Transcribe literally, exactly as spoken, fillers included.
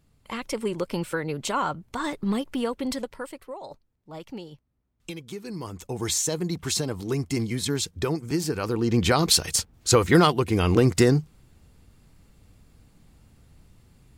actively looking for a new job, but might be open to the perfect role, like me. In a given month, over seventy percent of LinkedIn users don't visit other leading job sites. So if you're not looking on LinkedIn...